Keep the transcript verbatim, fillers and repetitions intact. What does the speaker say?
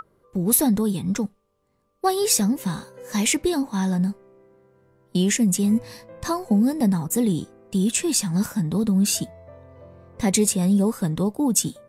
不算多严重，万一想法还是变化了呢？一瞬间，汤洪恩的脑子里的确想了很多东西。他之前有很多顾忌，